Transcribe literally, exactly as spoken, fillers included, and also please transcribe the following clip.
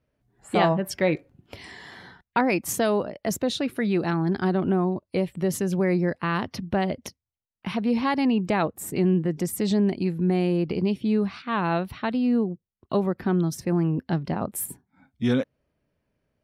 So. Yeah, that's great. All right. So especially for you, Alan, I don't know if this is where you're at, but have you had any doubts in the decision that you've made? And if you have, how do you overcome those feeling of doubts? Yeah,